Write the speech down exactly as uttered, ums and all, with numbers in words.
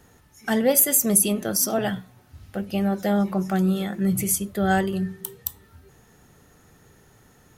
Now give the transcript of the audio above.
A veces me siento sola, porque no tengo compañía, necesito a alguien.